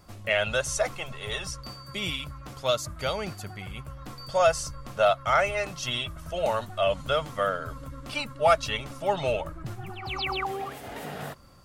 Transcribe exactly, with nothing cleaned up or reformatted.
And the second is be plus going to be plus the ing form of the verb. Keep watching for more.